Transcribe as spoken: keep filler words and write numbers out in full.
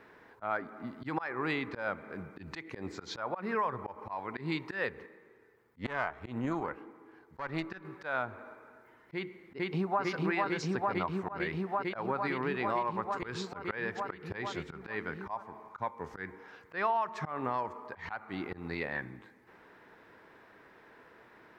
Uh, you might read uh, Dickens and say, well, he wrote about poverty. He did. Yeah, he knew it. But he didn't... Uh, He, he, he wasn't he, he realistic he, enough he, for me. He, he, uh, whether you're reading Oliver Twist, The Great Expectations of David Copperfield, they all turn out happy in the end.